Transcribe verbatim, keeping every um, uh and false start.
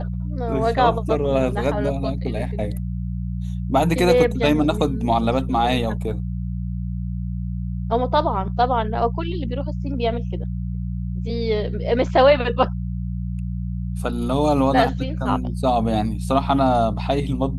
مش وجع هفطر بطن ولا ولا حول هتغدى ولا ولا قوة هاكل إلا أي بالله. حاجة. بعد كده كده كنت بجد دايما آخد من معلبات من معايا الحق. وكده. هو طبعا طبعا، لا هو كل اللي بيروح الصين بيعمل كده. دي مش ثوابت بقى. فاللي هو الوضع لا هناك الصين كان صعبة. صعب يعني. الصراحة أنا بحيي المطبخ